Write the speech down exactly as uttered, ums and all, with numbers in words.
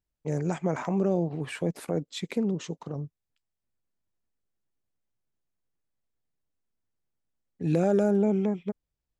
يعني اللحمة الحمراء وشوية فرايد تشيكن وشكرا. لا لا لا لا لا.